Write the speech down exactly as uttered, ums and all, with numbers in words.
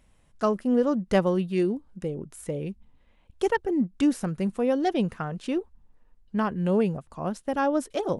"Skulking little devil, you," they would say. "Get up and do something for your living, can't you?" Not knowing, of course, that I was ill.